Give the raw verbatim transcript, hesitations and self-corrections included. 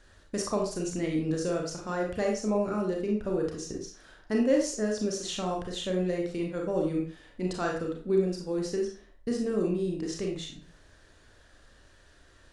Miss Constance Naden deserves a high place among our living poetesses, and this, as Missus Sharp has shown lately in her volume entitled Women's Voices, is no mean distinction.